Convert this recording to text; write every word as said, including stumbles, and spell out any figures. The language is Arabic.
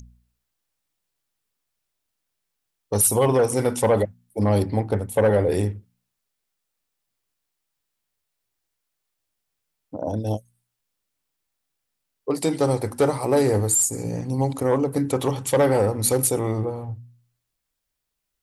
بس برضه عايزين نتفرج على نايت، ممكن نتفرج على ايه؟ انا قلت انت اللي هتقترح عليا، بس يعني ممكن اقول لك انت تروح تتفرج على مسلسل